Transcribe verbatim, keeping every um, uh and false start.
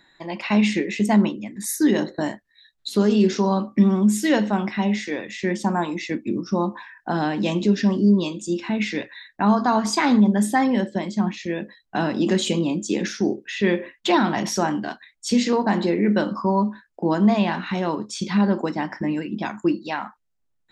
年的开始是在每年的四月份，所以说，嗯，四月份开始是相当于是，比如说，呃，研究生一年级开始，然后到下一年的三月份，像是呃一个学年结束，是这样来算的。其实我感觉日本和国内啊，还有其他的国家可能有一点儿不一样。